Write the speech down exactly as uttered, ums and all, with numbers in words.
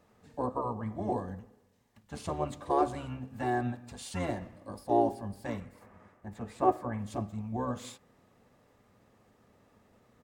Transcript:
or her reward to someone's causing them to sin or fall from faith, and so suffering something worse